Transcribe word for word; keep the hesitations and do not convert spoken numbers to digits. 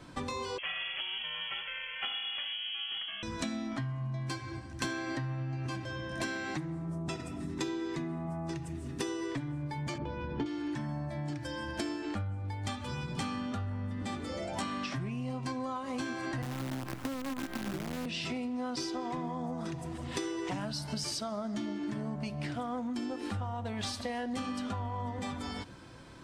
Us all, as the sun will become the Father standing tall.